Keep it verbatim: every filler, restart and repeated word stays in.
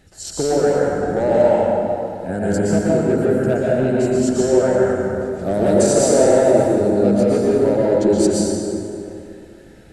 Scoring ball. And there's a couple of different techniques for scoring. Uh, let's, uh, let's look at the ball just